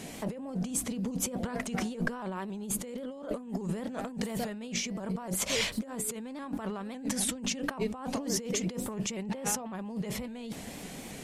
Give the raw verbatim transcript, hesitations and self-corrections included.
Avem o distribuție practic egală a ministerelor în guvern între femei și bărbați. De asemenea, în Parlament sunt circa patruzeci de procente sau mai mult de femei.